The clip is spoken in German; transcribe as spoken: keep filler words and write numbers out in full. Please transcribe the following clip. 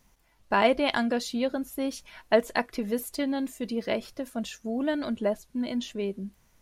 Beide engagieren sich als Aktivistinnen für die Rechte von Schwulen und Lesben in Schweden.